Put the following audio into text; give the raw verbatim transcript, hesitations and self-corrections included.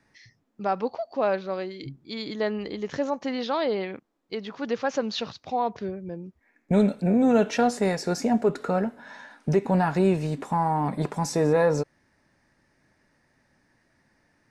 Bah, beaucoup, quoi. Genre, il, il, il a une- il est très intelligent et, et du coup, des fois, ça me surprend un peu, même. Nous, nous, notre chat, c'est c'est aussi un pot de colle. Dès qu'on arrive, il prend, il prend ses aises